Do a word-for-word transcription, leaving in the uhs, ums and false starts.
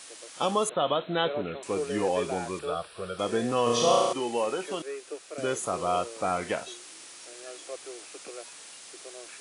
اما سبت نتونست با دیو آلبوم رو ضبط کنه و به ناچار دوباره به سبت برگشت.